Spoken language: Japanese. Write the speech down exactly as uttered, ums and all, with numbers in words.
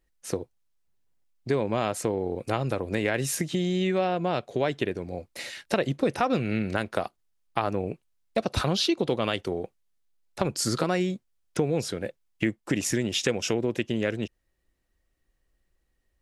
そう。でもまあそう、なんだろうね。やりすぎはまあ怖いけれども、ただ一方で多分なんか、あの、やっぱ楽しいことがないと多分続かないと思うんですよね。ゆっくりするにしても衝動的にやるに